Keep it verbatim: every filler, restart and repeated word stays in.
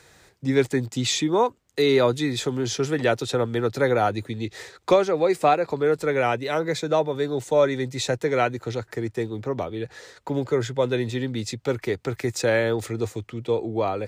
divertentissimo. E oggi sono, mi sono svegliato, c'erano meno tre gradi, quindi cosa vuoi fare con meno tre gradi? Anche se dopo vengono fuori ventisette gradi, cosa che ritengo improbabile, comunque non si può andare in giro in bici. Perché? Perché c'è un freddo fottuto uguale.